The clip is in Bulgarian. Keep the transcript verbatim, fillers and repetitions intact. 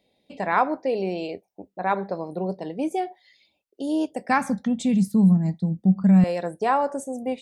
работа или работа в друга телевизия. И така се отключи рисуването покрай раздялата с бивши